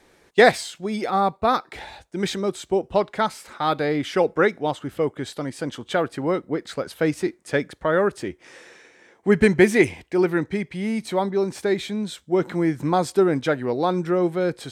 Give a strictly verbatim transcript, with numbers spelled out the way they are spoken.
Yes, we are back. The Mission Motorsport podcast had a short break whilst we focused on essential charity work, which, let's face it, takes priority. We've been busy delivering P P E to ambulance stations, working with Mazda and Jaguar Land Rover to